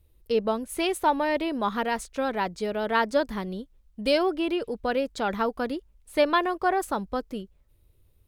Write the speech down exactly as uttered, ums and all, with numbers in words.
ଏବଂ ସେ ସମୟରେ ମହାରାଷ୍ଟ୍ର ରାଜ୍ୟର ରାଜଧାନୀ ଦେଓଗିରି ଉପରେ ଚଢ଼ାଉ କରି ସେମାନଙ୍କର ସମ୍ପତ୍ତି